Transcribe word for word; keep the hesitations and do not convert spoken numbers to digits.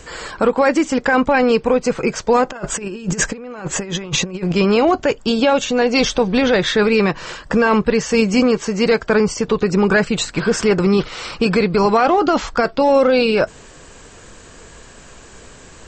руководитель кампании против эксплуатации и дискриминации женщин Евгения Отто. И я очень надеюсь, что в ближайшее время к нам присоединится директор Института демографических исследований Игорь Белобородов, который...